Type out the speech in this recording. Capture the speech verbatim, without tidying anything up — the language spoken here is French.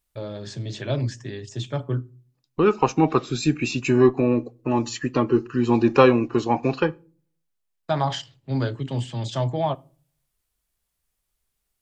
euh, ce métier-là, donc c'était c'était super cool. Oui, franchement, pas de souci. Puis si tu veux qu'on qu'on en discute un peu plus en détail, on peut se rencontrer. Ça marche. Bon, bah écoute, on se on se tient au courant.